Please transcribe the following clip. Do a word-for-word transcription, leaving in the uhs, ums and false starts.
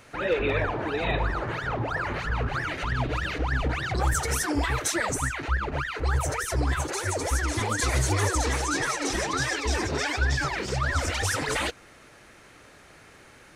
Stay here to the end. Let's do some nitrous. Let's do some nitrous. Let's do some nitrous. Let's do some nitrous.